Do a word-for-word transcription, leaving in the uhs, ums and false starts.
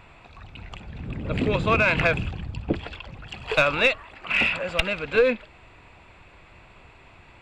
Of course I don't have a net, as I never do.